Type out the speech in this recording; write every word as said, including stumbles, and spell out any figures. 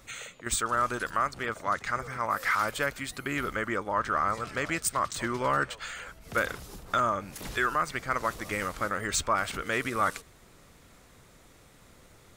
You're surrounded. It reminds me of like kind of how like Hijacked used to be, but maybe a larger island. Maybe it's not too large, but um, it reminds me kind of like the game I'm playing right here, Splash, but maybe like